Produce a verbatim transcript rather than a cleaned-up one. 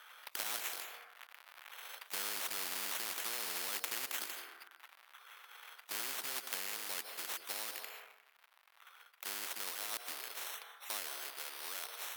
passive. There is no losing thrill like hatred. There is no pain like desponding. There is no happiness higher than rest.